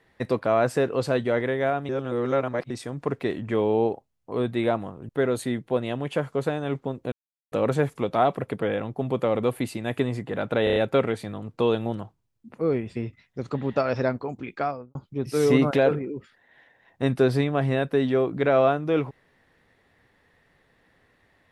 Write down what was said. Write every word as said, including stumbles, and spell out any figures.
me tocaba hacer, o sea, yo agregaba mi luego la gran edición porque yo, eh, digamos, pero si ponía muchas cosas en el, pun- el computador se explotaba porque pues, era un computador de oficina que ni siquiera traía torre, sino un todo en uno. Uy, sí, los computadores eran complicados, ¿no? Yo tuve Sí, uno de esos claro. y uf. Entonces imagínate yo grabando el